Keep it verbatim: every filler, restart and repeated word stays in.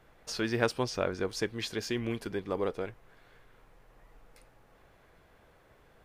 Ações irresponsáveis. Eu sempre me estressei muito dentro do laboratório.